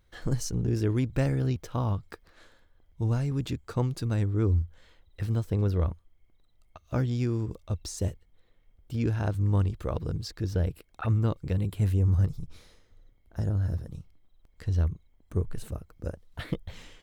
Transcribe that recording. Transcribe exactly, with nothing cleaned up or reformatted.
Listen, loser, we barely talk. Why would you come to my room if nothing was wrong? Are you upset? Do you have money problems? Because, like, I'm not gonna give you money. I don't have any. Because I'm broke as fuck, but